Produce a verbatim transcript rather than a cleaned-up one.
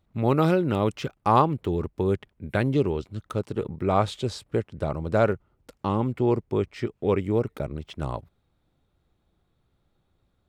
مونوہل ناوٕ چھِ عام طور پٲٹھۍ ڈنجہِ روزنہٕ خٲطرٕ بلاسٹس پٮ۪ٹھ دارومدار تہٕ عام طور پٲٹھۍ چھِ اورٕ یور کرنٕچ ناو۔